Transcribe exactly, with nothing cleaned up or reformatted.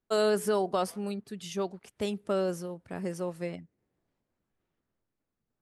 Puzzle, gosto muito de jogo que tem puzzle pra resolver.